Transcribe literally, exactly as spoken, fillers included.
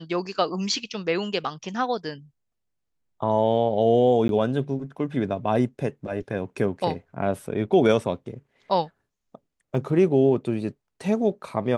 여기가 음식이 좀 매운 게 많긴 하거든. 어, 어, 이거 완전 꿀, 꿀팁이다. 마이펫, 마이펫. 오케이, 어, 오케이. 알았어. 이거 꼭 외워서 갈게. 어, 아, 그리고 또 이제 태국 가면